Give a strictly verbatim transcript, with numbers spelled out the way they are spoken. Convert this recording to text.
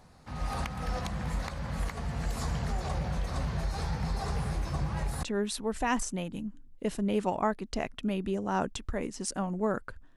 Were fascinating, if a naval architect may be allowed to praise his own work.